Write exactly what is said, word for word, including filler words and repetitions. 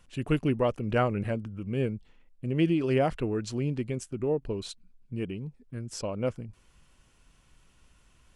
She quickly brought them down and handed them in, and immediately afterwards leaned against the doorpost, knitting, and saw nothing.